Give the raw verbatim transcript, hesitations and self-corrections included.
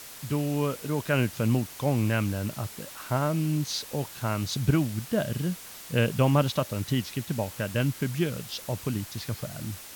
Då råkar han ut för en motgång, nämligen att hans och hans broder, de hade startat en tidskrift tillbaka, den förbjöds av politiska skäl.